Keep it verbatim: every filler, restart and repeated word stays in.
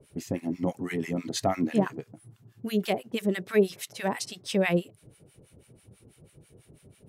everything and not really understand any yeah. of it. We get given a brief to actually curate